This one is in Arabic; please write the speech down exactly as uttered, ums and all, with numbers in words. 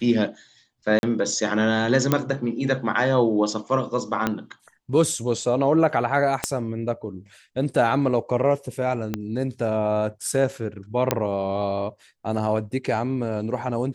فيها، فاهم؟ بس يعني انا لازم اخدك من ايدك معايا واسفرك غصب عنك. بص بص انا اقول لك على حاجه احسن من ده كله. انت يا عم لو قررت فعلا ان انت تسافر بره، انا هوديك يا عم نروح انا وانت